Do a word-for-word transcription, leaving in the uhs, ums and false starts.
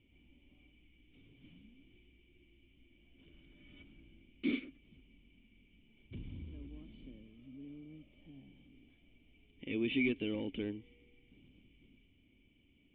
Hey, we should get their altar.